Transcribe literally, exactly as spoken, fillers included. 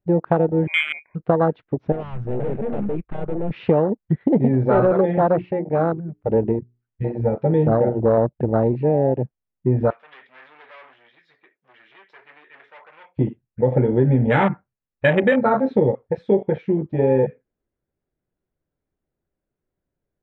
E o cara do tá lá, tipo, sei lá, ele tá deitado no chão, esperando o cara chegar, né? Pra ele Exatamente, dar cara. um golpe lá e já era. Exatamente, mas o legal do jiu-jitsu é que, do jiu-jitsu é que ele, ele foca no quê? Igual eu falei, o M M A é arrebentar a pessoa. É soco, é chute, é